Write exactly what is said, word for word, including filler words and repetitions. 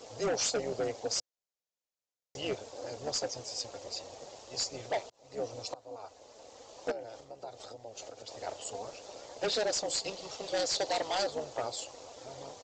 Deus saiu da equação. Seguir mil setecentos e cinquenta e cinco e se diz, bem, Deus não estava lá para mandar terremotos para castigar pessoas, a geração seguinte, no fundo, vai só dar mais um passo